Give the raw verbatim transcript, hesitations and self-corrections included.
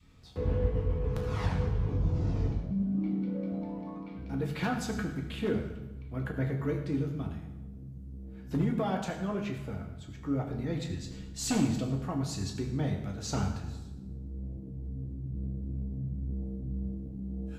And if cancer could be cured, one could make a great deal of money. The new biotechnology firms, which grew up in the eighties, seized on the promises being made by the scientists.